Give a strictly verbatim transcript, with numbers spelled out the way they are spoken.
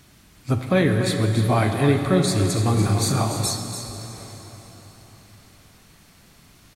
The players would divide any proceeds among themselves.